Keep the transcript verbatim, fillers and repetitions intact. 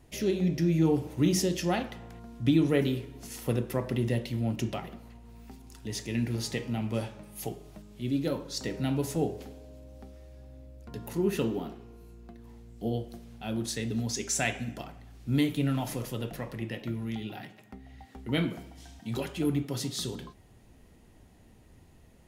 Make sure you do your research right. Be ready for the property that you want to buy. Let's get into the step number four. Here we go. Step number four. The crucial one, or I would say the most exciting part, making an offer for the property that you really like. Remember, you got your deposit sorted.